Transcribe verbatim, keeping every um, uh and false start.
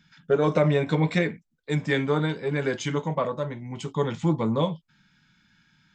Pero también como que entiendo en el, en el hecho y lo comparo también mucho con el fútbol, ¿no?